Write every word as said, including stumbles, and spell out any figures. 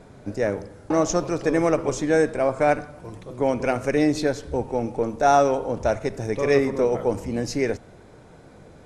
Santiago. Nosotros tenemos la posibilidad de trabajar con transferencias o con contado o tarjetas de crédito o con financieras.